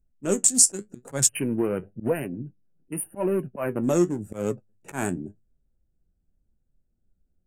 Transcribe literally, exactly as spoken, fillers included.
Notice that the question word when is followed by the modal verb can.